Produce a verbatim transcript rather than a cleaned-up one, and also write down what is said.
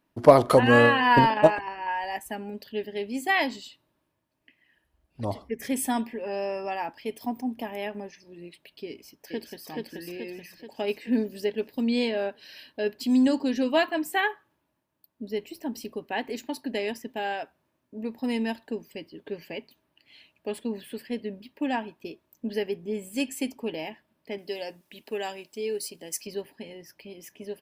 On parle comme... euh, Ah, là, ça montre le vrai visage. Non. C'est très simple. Euh, voilà, après trente ans de carrière, moi je vais vous expliquer. C'est très très simple. Très, très, Les- très, très, Vous très, croyez que vous êtes le premier euh, euh, petit minot que je vois comme ça? Vous êtes juste un psychopathe. Et je pense que d'ailleurs, c'est pas le premier meurtre que vous faites, que vous faites. Je pense que vous souffrez de bipolarité. Vous avez des excès de colère, peut-être de la bipolarité aussi, de la schizophrénie,